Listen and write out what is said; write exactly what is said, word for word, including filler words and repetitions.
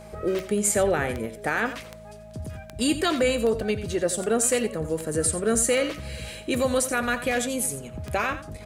o pincel liner, tá? E também vou também pedir a sobrancelha, então vou fazer a sobrancelha e vou mostrar a maquiagenzinha, tá?